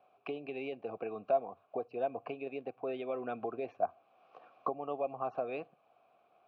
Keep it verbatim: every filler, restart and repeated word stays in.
qué ingredientes, o preguntamos, cuestionamos qué ingredientes puede llevar una hamburguesa, ¿cómo no vamos a saber